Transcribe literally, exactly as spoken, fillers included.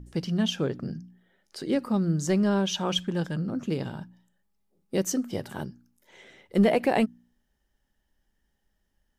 Bettina Schulten. Zu ihr kommen Sänger, Schauspielerinnen und Lehrer. Jetzt sind wir dran. In der Ecke ein